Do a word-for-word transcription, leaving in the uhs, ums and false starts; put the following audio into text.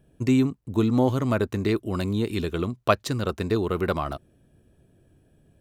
ന്തിയും ഗുൽമോഹർ മരത്തിന്റെ ഉണങ്ങിയ ഇലകളും പച്ചനിറത്തിന്റെ ഉറവിടമാണ്.